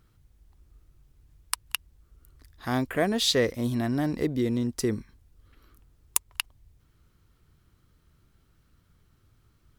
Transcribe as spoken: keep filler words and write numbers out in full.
Hankra no hyɛ ahinanan ebien ntam.